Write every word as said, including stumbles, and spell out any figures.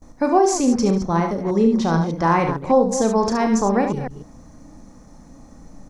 Her voice seemed to imply that William John had died of cold several times already.